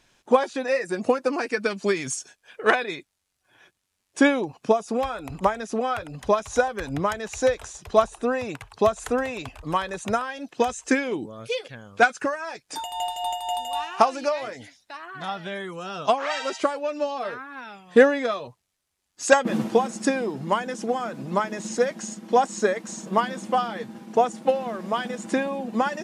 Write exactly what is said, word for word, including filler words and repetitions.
Question is, and point the mic at them, please. Ready? two plus one minus one plus seven minus six plus three plus three minus nine plus two. Lost count. That's correct. Wow, how's it going? Not very well. All right, let's try one more. Wow. Here we go. seven plus two minus one minus six plus six minus five plus four minus two minus